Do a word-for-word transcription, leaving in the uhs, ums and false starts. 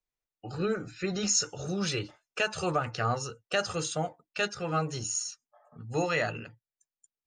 Rue Félix Rouget, quatre-vingt-quinze, quatre cent quatre-vingt-dix Vauréal